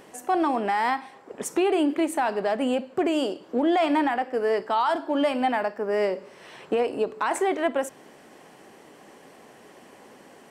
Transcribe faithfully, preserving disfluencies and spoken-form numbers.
Press பண்ண உடனே speed increase ஆகுது. அது எப்படி, உள்ளே என்ன நடக்குது, காருக்குள்ளே என்ன நடக்குது, ஆக்சிலேட்டரை ப்ரெஸ்